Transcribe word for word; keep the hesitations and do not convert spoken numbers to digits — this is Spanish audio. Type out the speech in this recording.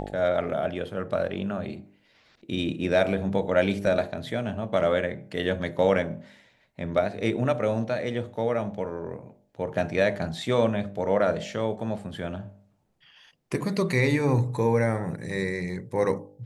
que al, al yo ser el padrino y, y, y darles un poco la lista de las canciones, ¿no? Para ver que ellos me cobren en base. eh, una pregunta, ¿ellos cobran por, por cantidad de canciones, por hora de show? ¿Cómo funciona? Te cuento que ellos cobran eh, por